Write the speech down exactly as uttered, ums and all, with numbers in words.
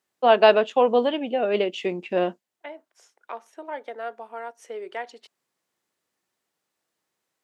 Galiba çorbaları bile öyle çünkü. Evet, Asyalılar genel baharat seviyor. Gerçi Ç